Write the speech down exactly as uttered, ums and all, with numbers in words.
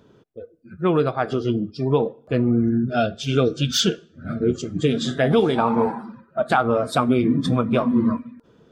肉类的话就是以猪肉跟呃鸡肉、鸡翅为主，这也是在肉类当中呃价格相对成本比较低的。